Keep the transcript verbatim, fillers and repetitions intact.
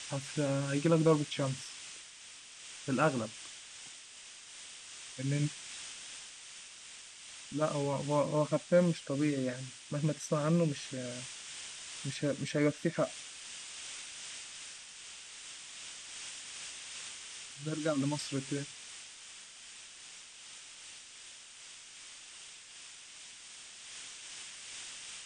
اصل هيجيلك ضربة شمس في الأغلب. إن انت لا، هو هو هو حرفيا مش طبيعي يعني، مهما تسمع عنه مش مش ه- مش هيوفيه حق. نرجع لمصر تاني.